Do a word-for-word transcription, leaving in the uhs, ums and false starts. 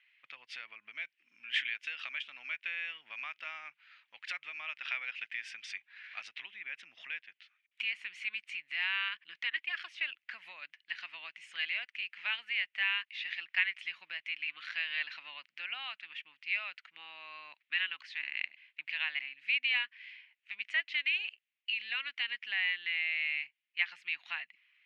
אתה רוצה, אבל באמת, בשביל לייצר חמש ננומטר ומטה, או קצת ומעלה, אתה חייב ללכת ל-טי אס אם סי. אז התלות היא בעצם מוחלטת. טי אס אם סי מצידה נותנת יחס של כבוד לחברות ישראליות, כי היא כבר זיהתה שחלקן הצליחו בעתיד להימכר לחברות גדולות ומשמעותיות, כמו מלאנוקס שנמכרה לאינווידיה, ומצד שני, היא לא נותנת להן יחס מיוחד.